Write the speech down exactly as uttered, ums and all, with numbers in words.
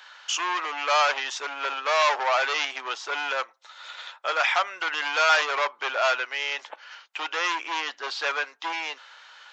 Resulullah sallallahu alayhi wa sallam. Alhamdulillahi Rabbil Alameen. Today is the seventeenth